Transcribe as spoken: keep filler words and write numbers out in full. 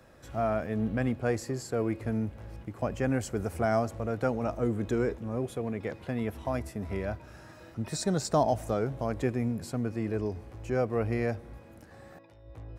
Uh, in many places, so we can be quite generous with the flowers, but I don't want to overdo it, and I also want to get plenty of height in here. I'm just going to start off though by doing some of the little gerbera here.